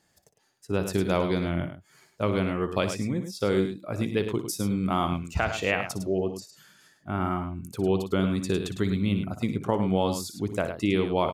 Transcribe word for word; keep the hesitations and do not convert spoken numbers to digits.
So that's who they were going to they were going to replace him with. So I think they put some um, cash out towards um, towards Burnley to, to bring him in. I think the problem was with that deal, why